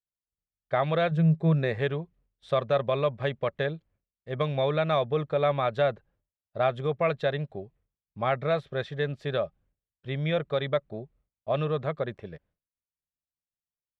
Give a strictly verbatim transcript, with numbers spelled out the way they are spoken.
କାମରାଜଙ୍କୁ ନେହେରୁ, ସର୍ଦ୍ଦାର ବଲ୍ଲଭଭାଇ ପଟେଲ ଏବଂ ମୌଲାନା ଅବୁଲ କଲାମ ଆଜାଦ ରାଜଗୋପାଳଚାରୀଙ୍କୁ ମାଡ୍ରାସ ପ୍ରେସିଡେନ୍ସିର ପ୍ରିମିୟର କରିବାକୁ ଅନୁରୋଧ କରିଥିଲେ ।